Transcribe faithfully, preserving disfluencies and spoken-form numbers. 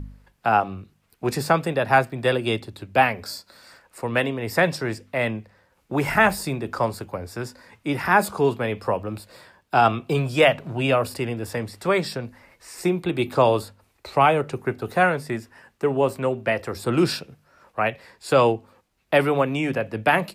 um, which is something that has been delegated to banks for many, many centuries. And we have seen the consequences. It has caused many problems. Um, and yet we are still in the same situation simply because prior to cryptocurrencies, there was no better solution, right? So everyone knew that the banking